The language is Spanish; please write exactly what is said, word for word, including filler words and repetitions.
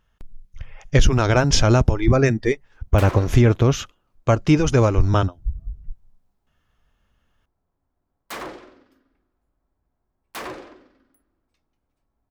Es una gran sala polivalente para conciertos, partidos de balonmano.